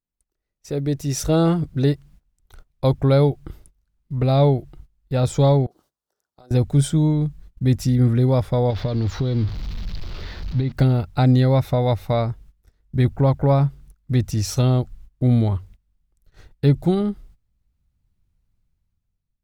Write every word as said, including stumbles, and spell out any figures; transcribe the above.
Sebetissera ble okleo blau yasuau azakusu beti mvle wafa wafa nufuem beka ania wafa wafa bekloakloa betissera umwa ekun